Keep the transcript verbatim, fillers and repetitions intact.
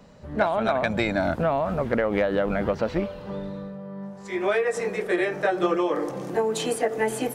No, no. Argentina. No, no creo que haya una cosa así. Si no eres indiferente al dolor,